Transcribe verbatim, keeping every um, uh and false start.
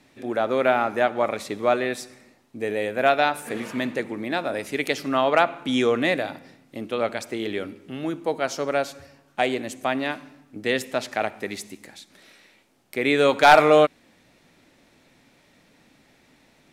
Depuradora de aguas residuales de Ledrada, felizmente culminada. Decir que es una obra pionera en toda Castilla y León. Muy pocas obras hay en España de estas características. Querido Carlos,